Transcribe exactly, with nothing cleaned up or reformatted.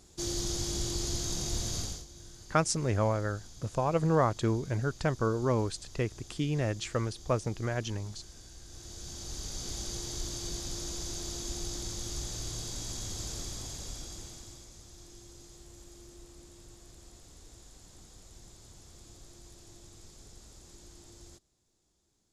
Constantly, however, the thought of Naratu and her temper arose to take the keen edge from his pleasant imaginings.